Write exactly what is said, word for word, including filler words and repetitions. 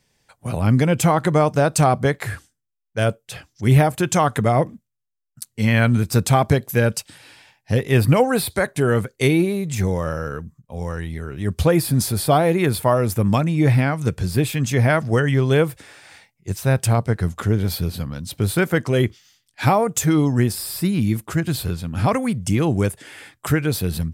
Well, I'm going to talk about that topic that we have to talk about. And it's a topic that is no respecter of age or or your your place in society as far as the money you have, the positions you have, where you live. It's that topic of criticism, and specifically how to receive criticism. How do we deal with criticism?